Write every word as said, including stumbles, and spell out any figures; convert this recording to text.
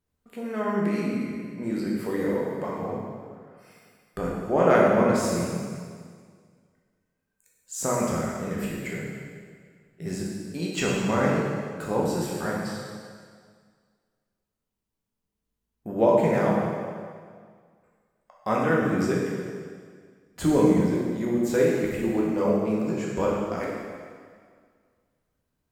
Can um, be music for your butthole. But what I want to see sometime in the future is each of my closest friends walking out under music to a music, you would say, if you would know English, but I